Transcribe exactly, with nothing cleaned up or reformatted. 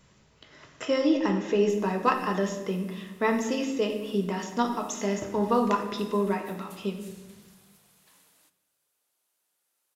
Clearly unfazed by what others think, Ramsay said he does not obsess over what people write about him.